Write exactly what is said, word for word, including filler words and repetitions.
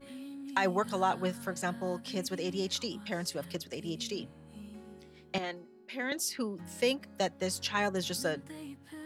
I work a lot with, for example, kids with A D H D, parents who have kids with A D H D. And parents who think that this child is just a